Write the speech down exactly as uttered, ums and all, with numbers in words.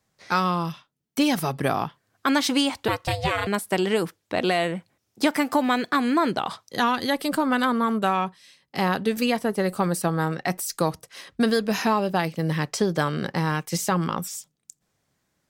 Ja, ah, det var bra. Annars vet du att jag gärna ställer upp. Eller jag kan komma en annan dag. Ja, jag kan komma en annan dag. Eh, du vet att det kommer som en, ett skott. Men vi behöver verkligen den här tiden eh, tillsammans.